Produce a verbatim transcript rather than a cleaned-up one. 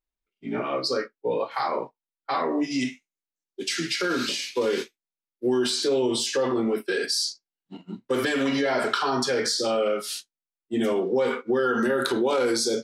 You know, I was like, well, how, how are we the true church, but we're still struggling with this? Mm-hmm. But then when you have the context of, you know, what, where America was at